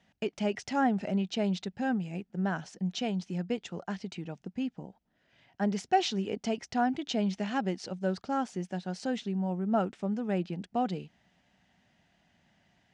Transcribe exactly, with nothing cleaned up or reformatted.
It takes time for any change to permeate the mass and change the habitual attitude of the people. And especially it takes time to change the habits of those classes that are socially more remote from the radiant body.